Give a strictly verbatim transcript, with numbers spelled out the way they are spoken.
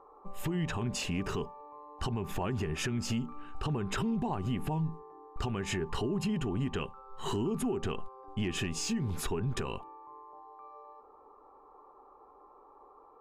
非常奇特。他们繁衍生息，他们称霸一方，他们是投机主义者、合作者，也是幸存者。